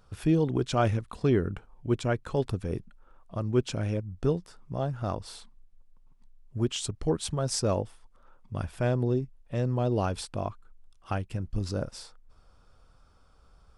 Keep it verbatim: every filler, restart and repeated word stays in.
The field which I have cleared, which I cultivate, on which I have built my house, which supports myself, my family, and my livestock, I can possess.